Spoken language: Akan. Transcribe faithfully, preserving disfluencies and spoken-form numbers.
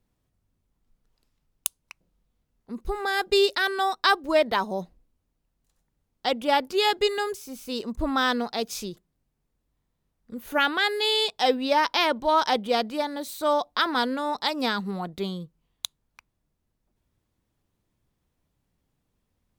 Mpoma bi ano aboɛ da hɔ. Aduadeɛ binom sisi mpoma no akyi. Mframa ne awia ɛrebɔ aduadeɛ no so ama no anya ahoɔden.